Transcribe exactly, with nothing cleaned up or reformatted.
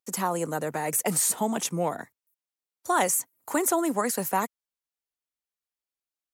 Italian leather bags, and so much more. Plus, Quince only works with factories